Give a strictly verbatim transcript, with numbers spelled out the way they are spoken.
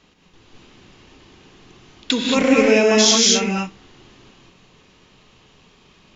Тупорылая машина.